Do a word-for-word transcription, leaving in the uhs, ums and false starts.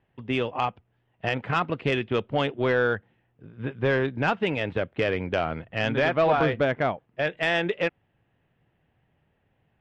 deal up and complicate it to a point where th there nothing ends up getting done, and, and the developers why, back out. And and. and